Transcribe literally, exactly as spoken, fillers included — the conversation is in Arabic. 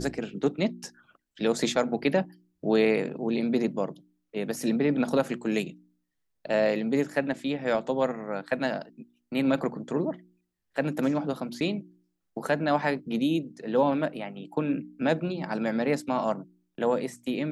بذاكر دوت نت اللي هو سي شارب وكده، والامبيدد برضه، بس الامبيدد بناخدها في الكليه. الامبيدد خدنا فيها يعتبر خدنا اثنين مايكرو كنترولر، خدنا ثمانين واحد وخمسين، وخدنا واحد جديد اللي هو يعني يكون مبني على معماريه اسمها ارم اللي هو اس تي ام